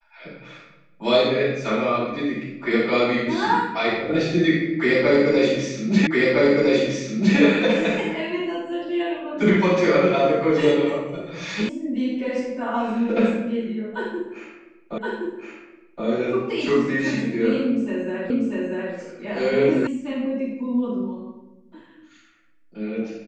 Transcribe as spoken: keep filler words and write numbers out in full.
Vay be, sana abi dedik. Kıyak abiymişsin. Arkadaş dedik. Kıyak arkadaşmışsın. Kıyak arkadaşmışsın. Evet, hatırlıyorum Trip hatırlıyorum. atıyor ara ara koca adama. Deyip gerçekten ağzımın orası geliyor. Aynen. Çok da Çok itici çocuk değişikti değil ya. mi Sezer? Sezer. Yani Evet. hiç sempatik bulmadım onu. Evet.